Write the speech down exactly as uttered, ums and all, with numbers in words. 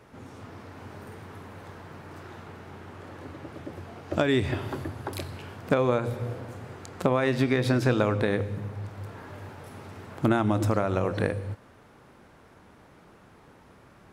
अरे क्या हुआ? तब एजुकेशन से लौटे, पुनः मथुरा लौटे।